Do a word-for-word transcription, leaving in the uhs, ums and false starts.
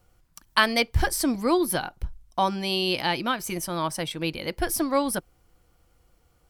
And they'd put some rules up on the, uh, you might have seen this on our social media. They put some rules up